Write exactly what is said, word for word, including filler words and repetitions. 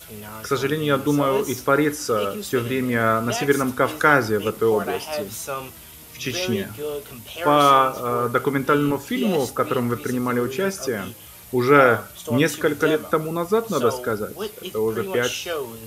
К сожалению, я думаю, и творится все время на Северном Кавказе в этой области, в Чечне. По э, документальному фильму, в котором вы принимали участие, уже несколько лет тому назад, надо сказать, это уже пять